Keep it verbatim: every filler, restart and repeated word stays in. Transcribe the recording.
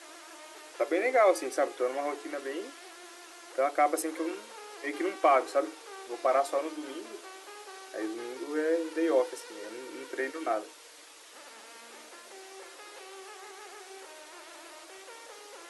tá bem legal, assim, sabe? Tô numa rotina bem... Então acaba assim que eu não, meio que não paro, sabe? Vou parar só no domingo. Aí domingo é day off, assim, eu não, não treino nada.